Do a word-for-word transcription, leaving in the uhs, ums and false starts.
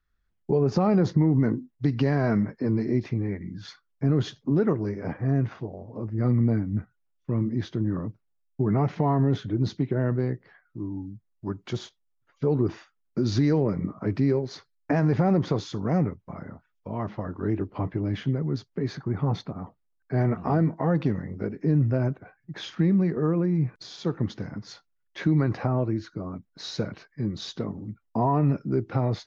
Well, the Zionist movement began in the eighteen eighties, and it was literally a handful of young men from Eastern Europe who were not farmers, who didn't speak Arabic, who were just filled with zeal and ideals. And they found themselves surrounded by a far, far greater population that was basically hostile. And I'm arguing that in that extremely early circumstance, two mentalities got set in stone. On the Palestinian